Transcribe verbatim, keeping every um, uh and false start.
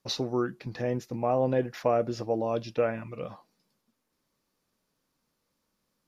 The dorsal root contains the myelinated fibers of a larger diameter.